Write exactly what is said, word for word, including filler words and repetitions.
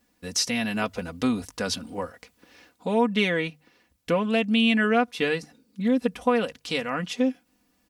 that standing up in a booth doesn't work. Oh, dearie, don't let me interrupt you. You're the toilet kid, aren't you?